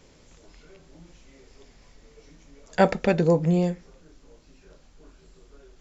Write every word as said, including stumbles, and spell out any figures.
а поподробнее